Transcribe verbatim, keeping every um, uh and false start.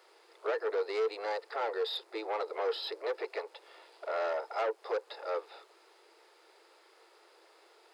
record of the eighty-ninth Congress be one of the most significant uh, output of